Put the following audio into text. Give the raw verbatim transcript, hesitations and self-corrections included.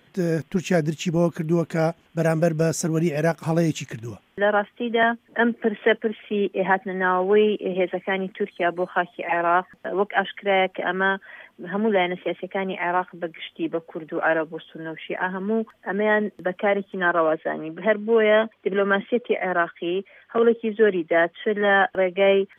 تورکیا درچی بەوە کردووە کە بەرامبەر بە سەروەری عێراق هەڵەیەکی کردووە. لە ڕاستیدا ئەم پرسە پرسی هاتنەناوەی هێزەکانی تورکیا بۆ خاکی عێراق وەک ئاشکرایە کە ئەمە هەموو لایەنە سیاسیەکانی عێراق بەگشتی بە کورد و عەرەب و سونە و شیعە هەموو ئەمەیان بەکارێکی ناڕەوازانی هەر بۆیە دیپلۆماسیەتی عێراقی هەوڵێکی زۆری دا چ لە ڕێگای